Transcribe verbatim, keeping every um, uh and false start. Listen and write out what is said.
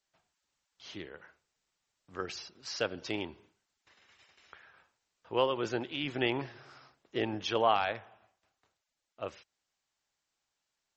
here. Verse seventeen. Well, it was an evening in July of